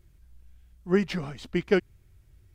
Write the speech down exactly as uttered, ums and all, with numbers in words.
Rejoice, because